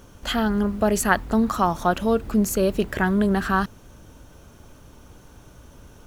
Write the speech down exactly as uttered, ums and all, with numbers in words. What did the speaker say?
ทางบริษัทต้องขอขอโทษคุณเซฟอีกครั้งหนึ่งนะคะ